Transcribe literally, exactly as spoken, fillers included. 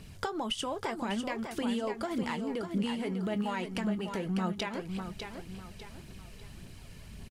Có một số tài khoản đăng video có hình ảnh được ghi hình bên ngoài căn biệt thự màu trắng.